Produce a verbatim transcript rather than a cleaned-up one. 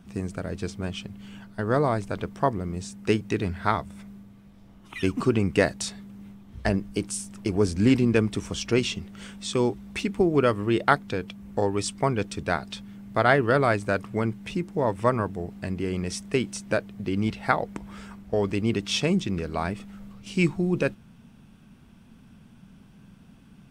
things that I just mentioned, I realized that the problem is they didn't have, they couldn't get, and it's it was leading them to frustration. So people would have reacted or responded to that. But I realized that when people are vulnerable and they're in a state that they need help or they need a change in their life, he who that